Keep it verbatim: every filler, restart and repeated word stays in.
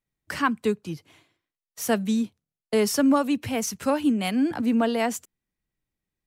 kampdygtigt. Så vi, øh, så må vi passe på hinanden, og vi må lade os